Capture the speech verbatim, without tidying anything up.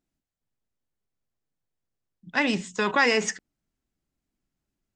Hai visto? Qua hai